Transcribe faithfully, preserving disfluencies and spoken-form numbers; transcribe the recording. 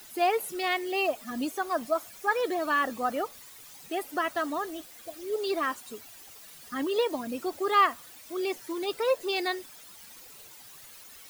सेल्सम्यानले हामीसँग जसरी व्यवहार गर्यो त्यसबाट म निकै निराश छु। हामीले भनेको कुरा उनले सुनेकै थिएनन्।